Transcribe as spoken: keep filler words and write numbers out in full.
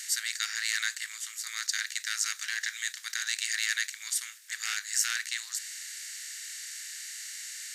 सभी का हरियाणा के मौसम समाचार की ताज़ा बुलेटिन में। तो बता दें कि हरियाणा के मौसम विभाग हिसार की ओर